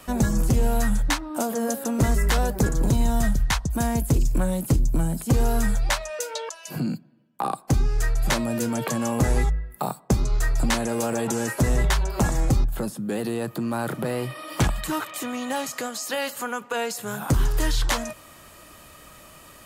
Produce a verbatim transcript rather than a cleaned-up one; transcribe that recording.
Mentira, aldrig för mig skadat nya. Mighty, mighty, mighty, hmm, ah. From a dream I can't awake, ah. No matter what I do I stay, ah. Från Siberia till Marbella, ah. Talk to me nice, come straight from the basement.